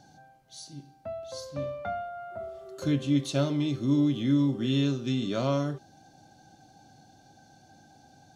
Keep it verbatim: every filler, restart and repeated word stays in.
See, see. Could you tell me who you really are?